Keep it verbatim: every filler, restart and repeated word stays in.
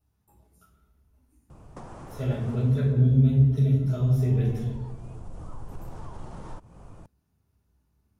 Se la encuentra comúnmente en estado silvestre.